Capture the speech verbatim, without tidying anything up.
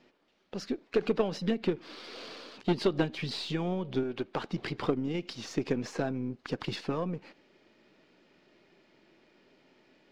Parce que quelque part aussi bien que il y a une sorte d'intuition, de, de parti pris premier qui s'est comme ça, qui a pris forme.